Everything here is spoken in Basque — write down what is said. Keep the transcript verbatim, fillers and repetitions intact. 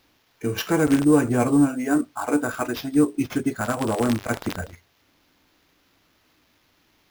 Euskara Bildua jardunaldian arreta jarri zaio hitzetik harago dagoen praktikari.